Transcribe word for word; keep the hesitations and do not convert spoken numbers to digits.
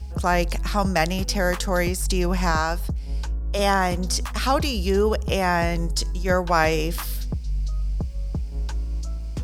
Like, how many territories do you have? And how do you and your wife